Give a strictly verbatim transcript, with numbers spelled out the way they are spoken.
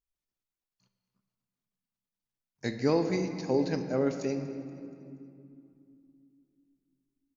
Ogilvy told him everything.